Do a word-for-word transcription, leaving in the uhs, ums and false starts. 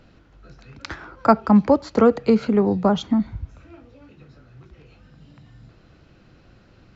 как компот строит эйфелеву башню